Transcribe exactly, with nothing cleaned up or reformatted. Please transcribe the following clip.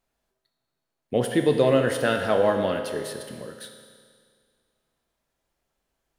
Most people don't understand how our monetary system works.